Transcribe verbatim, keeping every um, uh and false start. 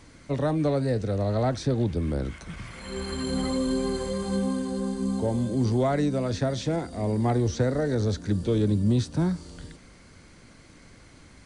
El ram de la lletra de la galàxia Gutenberg. Com usuari de la xarxa, el Màrius Serra, que és escriptor i enigmista.